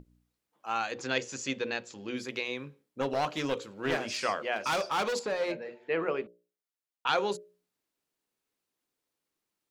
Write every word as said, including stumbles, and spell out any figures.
Uh, it's nice to see the Nets lose a game. Milwaukee looks really yes, sharp. Yes, I, I will say yeah, they, they really. I will.